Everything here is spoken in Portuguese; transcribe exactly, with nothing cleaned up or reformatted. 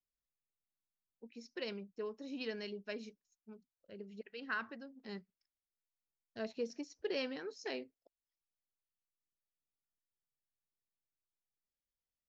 O que espreme. Tem outra gira, né? Ele vai. gi- Ele gira bem rápido. É. Eu acho que é esse que espreme, eu não sei.